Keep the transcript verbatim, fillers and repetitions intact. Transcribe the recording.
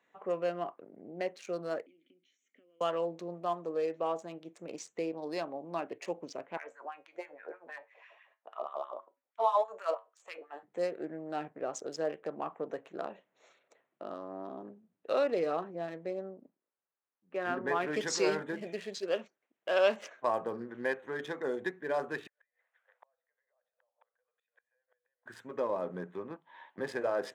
ve ma metroda ilginç skalalar olduğundan dolayı bazen gitme isteğim oluyor ama onlar da çok uzak. Her zaman gidemiyorum ve, aaa, pahalı da segmentte ürünler biraz, özellikle makrodakiler. Amm, öyle ya, yani benim genel Şimdi metroyu market çok şeyim, övdük. düşüncelerim. Evet. Pardon, m metroyu çok övdük. Biraz da kısmı da var metronun. Mesela